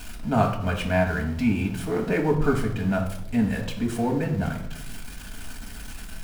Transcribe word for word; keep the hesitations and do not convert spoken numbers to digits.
Not much matter indeed, for they were perfect enough in it before midnight.